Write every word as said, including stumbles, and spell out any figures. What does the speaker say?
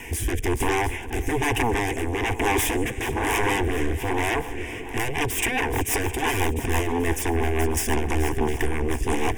fifty-three, I think I can be a middle person for now. And it's true. It's like, yeah, I met someone on Sunday and make it with you.